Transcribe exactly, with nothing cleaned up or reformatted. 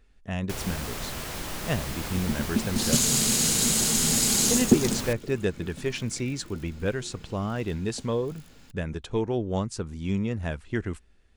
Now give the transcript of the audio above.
and its members, and between the members themselves. Can it be expected that the deficiencies would be better supplied in this mode than the total wants of the Union have heretofore